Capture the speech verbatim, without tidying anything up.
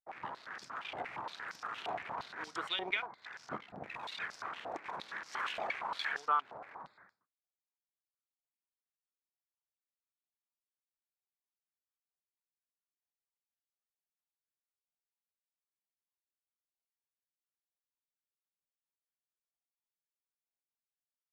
We'll just let him go. All done.